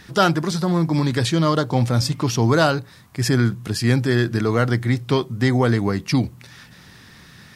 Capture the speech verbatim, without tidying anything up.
Por eso estamos en comunicación ahora con Francisco Sobral, que es el presidente del Hogar de Cristo de Gualeguaychú.